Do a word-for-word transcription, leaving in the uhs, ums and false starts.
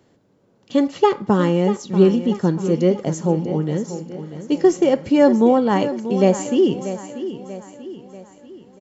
Can flat buyers really be considered as homeowners because they appear more like lessees?